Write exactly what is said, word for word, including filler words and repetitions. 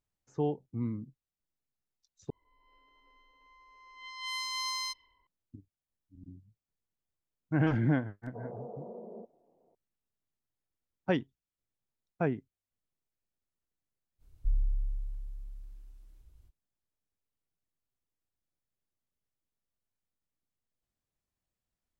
そう、うん。そう。うん。はい、はい。